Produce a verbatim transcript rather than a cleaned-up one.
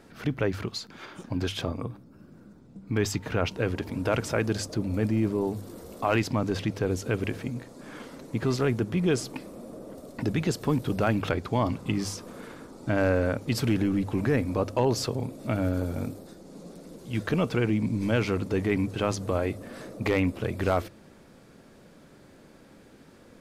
Free playthroughs on this channel. Basically crashed everything. Darksiders two, Medieval, Alice Madness Returns, everything. Because like the biggest the biggest point to Dying Light one is uh, it's really really cool game, but also uh, you cannot really measure the game just by gameplay, graphics.